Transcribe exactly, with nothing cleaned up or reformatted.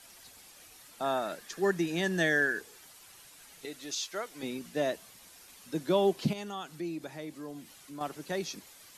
uh, toward the end there, it just struck me that the goal cannot be behavioral modification.